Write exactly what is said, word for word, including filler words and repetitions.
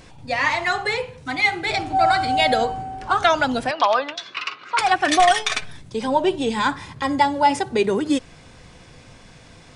Dạ em đâu biết, mà nếu em biết em cũng đâu nói chị nghe được. à? Công làm người phản bội nữa. Có này là phản bội? Chị không có biết gì hả? Anh đăng quang sắp bị đuổi việc.